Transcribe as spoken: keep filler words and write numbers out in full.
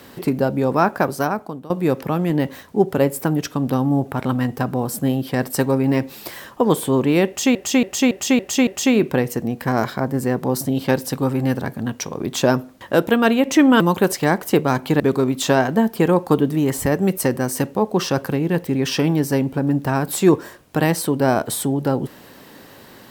da bi ovakav zakon dobio promjene u predstavničkom domu parlamenta Bosne i Hercegovine. Ovo su riječi či, či, či, či, či, predsjednika H D Z-a Bosne i Hercegovine Dragana Čovića. Prema riječima Demokratske akcije Bakira Begovića dat je rok od dvije sedmice da se pokuša kreirati rješenje za implementaciju presuda suda u